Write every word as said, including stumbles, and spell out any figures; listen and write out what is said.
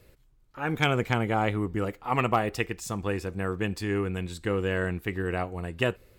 I'm kind of the kind of guy who would be like, I'm going to buy a ticket to someplace I've never been to and then just go there and figure it out when I get